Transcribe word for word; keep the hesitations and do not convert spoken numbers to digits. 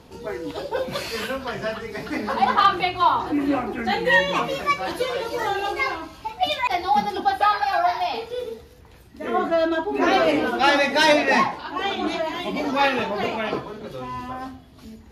Ay, happy ko. Hindi. Ano ko na lupa sa amin, Rome? Dalawa ka mapukain. Kain, kain eh. Mapukain eh, mapukain.